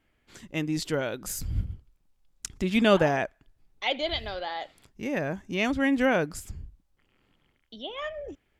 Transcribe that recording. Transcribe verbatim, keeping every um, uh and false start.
and these drugs. Did you know that? I didn't know that. Yeah, yams were in drugs. Yams